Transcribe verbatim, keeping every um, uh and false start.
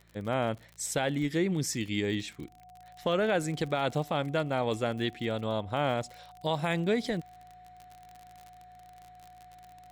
من سلیقه موسیقیاییش بود. فارغ از این که بعدها فهمیدم نوازنده پیانو هم هست، آهنگایی که